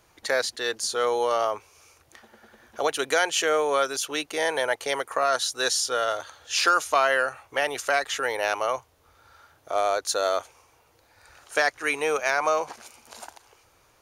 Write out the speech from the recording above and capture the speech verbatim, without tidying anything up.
tested. So uh, I went to a gun show uh, this weekend, and I came across this uh, Surefire manufacturing ammo. Uh, it's a factory new ammo.